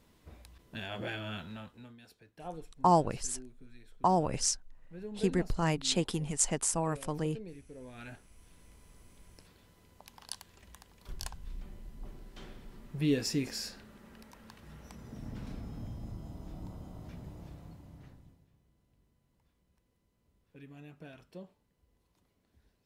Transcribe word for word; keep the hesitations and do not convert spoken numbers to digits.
Always. Always, he replied, shaking his head sorrowfully. Via six. Rimane aperto.